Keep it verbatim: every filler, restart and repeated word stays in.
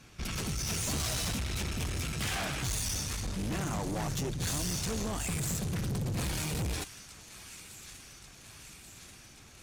Now watch it come to life.